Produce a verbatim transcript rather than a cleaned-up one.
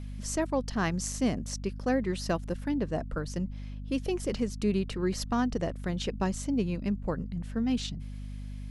several times since declared yourself the friend of that person, he thinks it his duty to respond to that friendship by sending you important information.